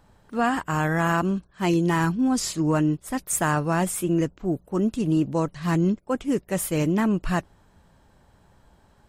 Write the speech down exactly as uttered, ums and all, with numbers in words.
ว่าอารามให้นาหัวสวนสัตว์สาวาสิงและผู้คนที่นี่บ่ทันก็ถูกกระแสน้ำพัด